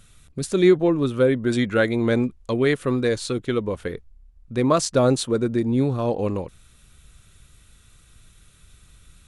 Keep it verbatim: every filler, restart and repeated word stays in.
Mister Leopold was very busy dragging men away from their circular buffet. They must dance whether they knew how or not.